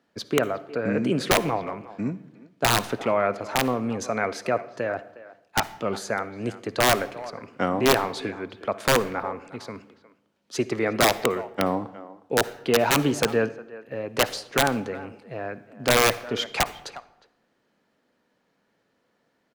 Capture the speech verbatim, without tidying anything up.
spelat mm. ett inslag med honom. Mm. Där han förklarat att han har minsann älskat eh, Apple sedan nittiotalet. Liksom. Ja. Det är hans huvudplattform när han liksom, sitter vid en dator. Ja. Och eh, han visade eh, Death Stranding, eh, Director's Cut.